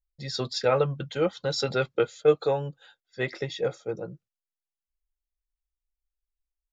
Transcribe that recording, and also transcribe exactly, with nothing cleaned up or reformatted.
die sozialen Bedürfnisse der Bevölkerung wirklich erfüllen.